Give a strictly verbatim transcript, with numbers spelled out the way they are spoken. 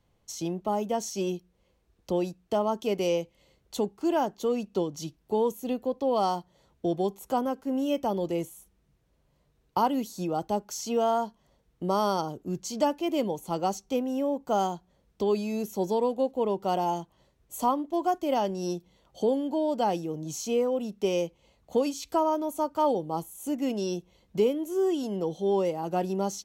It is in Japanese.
心配だし、といったわけで、ちょくらちょいと実行することはおぼつかなく見えたのです。ある日私は、まあ、うちだけでも探してみようか、というそぞろ心から、散歩がてらに本郷台を西へ降りて、小石川の坂をまっすぐに伝通院の方へ上がりました。